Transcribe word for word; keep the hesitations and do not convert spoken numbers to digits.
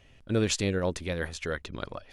Another standard altogether has directed my life.